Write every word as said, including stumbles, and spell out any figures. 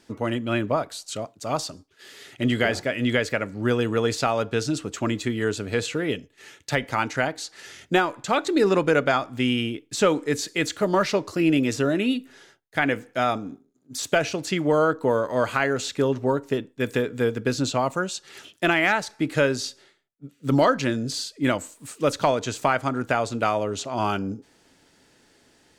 one point eight million bucks. It's, it's awesome. And you guys yeah. got, and you guys got a really, really solid business with twenty-two years of history and tight contracts. Now, talk to me a little bit about the, so it's, it's commercial cleaning. Is there any kind of um, specialty work or, or higher skilled work that, that the, the, the business offers? And I ask because the margins, you know, f- let's call it just five hundred thousand dollars on